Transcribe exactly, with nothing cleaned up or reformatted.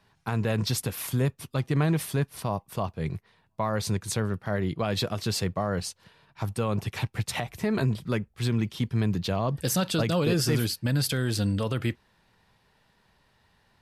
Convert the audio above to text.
and then just a flip, like the amount of flip flopping Boris and the Conservative Party, well, I'll just say Boris, have done to kind of protect him and like presumably keep him in the job. It's not just, like, no, it is. There's ministers and other people.